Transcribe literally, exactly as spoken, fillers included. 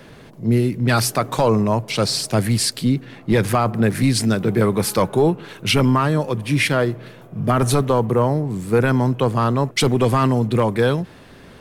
miasta Kolno przez Stawiski, Jedwabne, Wiznę do Białegostoku, że mają od dzisiaj bardzo dobrą, wyremontowaną, przebudowaną drogę.